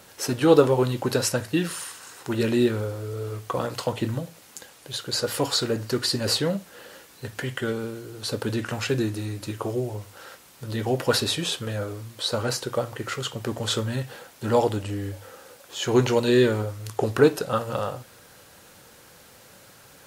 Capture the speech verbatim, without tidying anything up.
C'est dur d'avoir une écoute instinctive, il faut y aller euh, quand même tranquillement, puisque ça force la détoxination, et puis que ça peut déclencher des, des, des, gros, des gros processus, mais euh, ça reste quand même quelque chose qu'on peut consommer de l'ordre du... sur une journée euh, complète, un, un,